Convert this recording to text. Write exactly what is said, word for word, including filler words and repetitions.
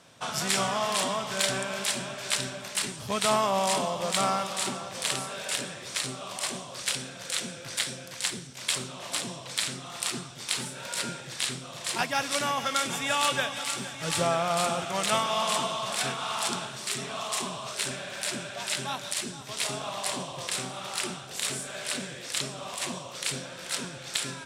زیاده خدا به من اگر گناه من زیاده اگر گناه من زیاده خدا